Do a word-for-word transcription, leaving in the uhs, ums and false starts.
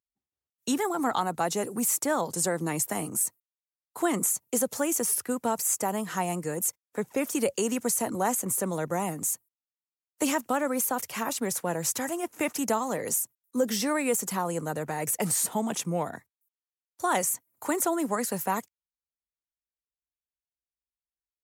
Even when we're on a budget, we still deserve nice things. Quince is a place to scoop up stunning high-end goods for fifty to eighty percent less than similar brands. They have buttery soft cashmere sweaters starting at fifty dollars, luxurious Italian leather bags, and so much more. Plus, Quince only works with factories